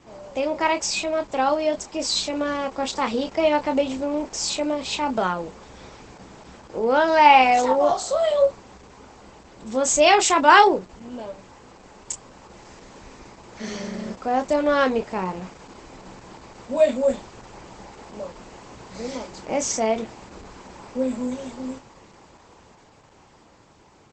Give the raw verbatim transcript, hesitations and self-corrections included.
Tem um cara que se chama Troll e outro que se chama Costa Rica, e eu acabei de ver um que se chama Xablau. Olé, Xablau o... sou eu. Você é o Xablau? Não. Qual é o teu nome, cara? Rui, Rui. Não. Não. É sério. Rui, Rui, Rui.